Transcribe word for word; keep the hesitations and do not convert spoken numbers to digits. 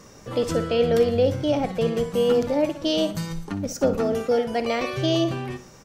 छोटे छोटे लोई लेके हथेली पे धर के इसको गोल गोल बना के